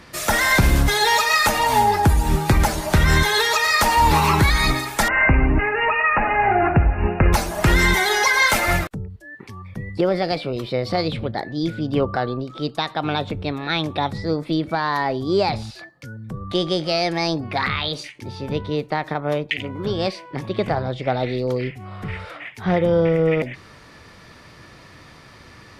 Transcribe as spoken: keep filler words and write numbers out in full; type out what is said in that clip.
Yo, what's up guys, saya di seputar di video kali ini kita akan melanjutkan Minecraft su FIFA. Yes, Oke oke main guys. Di sini kita akan berhenti dulu guys. Nanti kita lanjutkan lagi. Woi. Aduh.